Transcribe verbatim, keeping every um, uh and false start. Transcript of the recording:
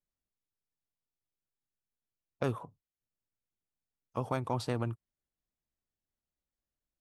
Ê, kho- ở khoan con xe bên